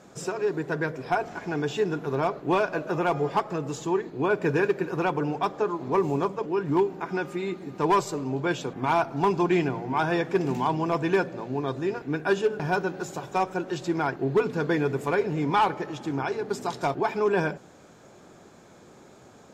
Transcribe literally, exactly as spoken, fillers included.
الصاغية بطبيعة الحال احنا ماشيين للإضراب، والإضراب هو حقنا الدستوري، وكذلك الإضراب المؤطر والمنظم. واليوم احنا في تواصل مباشر مع منظورينا ومع هياكلنا ومع مناضلاتنا ومناضلينا من أجل هذا الاستحقاق الاجتماعي، وقلتها بين ظفرين هي معركة اجتماعية باستحقاق ونحن لها.